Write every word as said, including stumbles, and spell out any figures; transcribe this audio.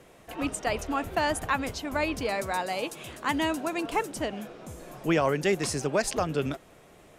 Me today to my first amateur radio rally, and um, we're in Kempton. We are indeed. This is the West London